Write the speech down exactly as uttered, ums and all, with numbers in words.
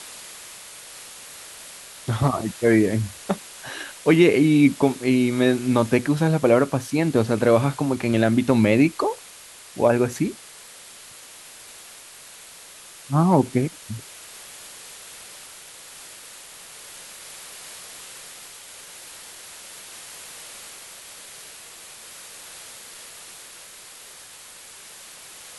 Ay, qué bien. Oye, y, com- y me noté que usas la palabra paciente, o sea, ¿trabajas como que en el ámbito médico o algo así? Ah, ok.